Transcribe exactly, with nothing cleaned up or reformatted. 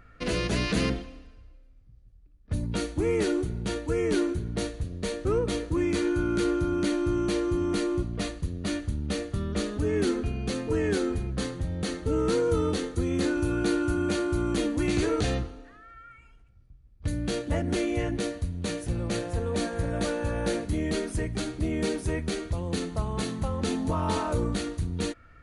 Music, music, boom, boom, boom, wow.